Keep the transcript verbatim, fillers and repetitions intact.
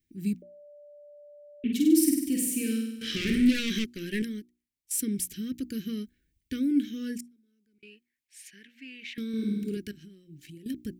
Juice इत्यस्य हान्याः कारणात् संस्थापकः town hall समागमे सर्वेषां पुरतः व्यलपत्।